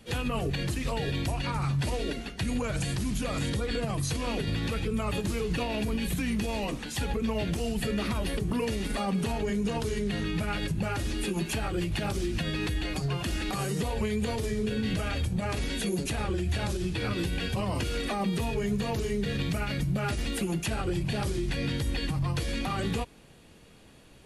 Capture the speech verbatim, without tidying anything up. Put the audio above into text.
N O T O R I O U S. You just lay down slow. Recognize a real dawn when you see one. Sipping on booze in the house of blues. I'm going, going back, back to Cali, Cali. Uh-uh. I'm going, going back, back to Cali, Cali, Cali. Uh, I'm going, going back, back to Cali, Cali. Uh-uh. I'm going.